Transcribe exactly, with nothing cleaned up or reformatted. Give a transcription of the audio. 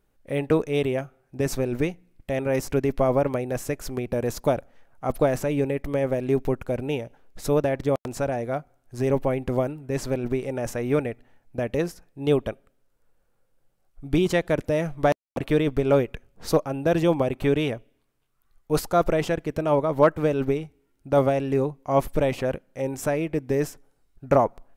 into area, this will be ten raised to the power minus six metre square. आपको ऐसा unit में value put करनी है सो so that जो answer आएगा zero point one, this will be in SI unit, that is Newton. B check करते हैं bye mercury below it. सो अंदर जो मर्क्यूरी है उसका प्रेशर कितना होगा, what will be the value of pressure inside this drop.